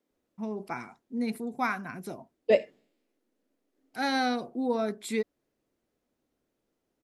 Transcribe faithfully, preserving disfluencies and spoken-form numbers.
然后把那幅画拿走。对。呃，我觉